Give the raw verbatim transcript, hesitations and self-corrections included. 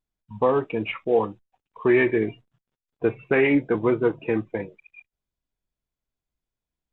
Burke and Schwartz created the Save the Wizard campaign.